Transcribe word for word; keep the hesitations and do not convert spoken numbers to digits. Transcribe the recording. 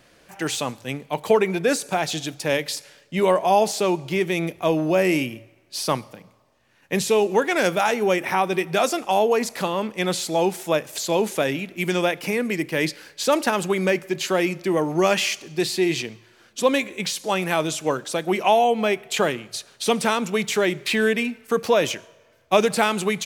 after something, according to this passage of text, you are also giving away something. And so we're going to evaluate how that it doesn't always come in a slow slow fade, even though that can be the case. Sometimes we make the trade through a rushed decision. So let me explain how this works. Like, we all make trades. Sometimes we trade purity for pleasure. Other times we